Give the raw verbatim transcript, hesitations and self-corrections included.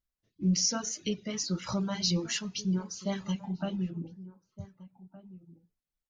Une sauce épaisse au fromage et aux champignons sert d'accompagnement.